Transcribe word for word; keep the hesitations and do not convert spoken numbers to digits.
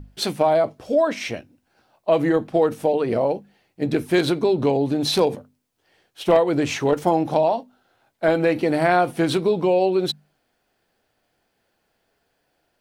Diversify a portion of your portfolio into physical gold and silver. Start with a short phone call, and they can have physical gold and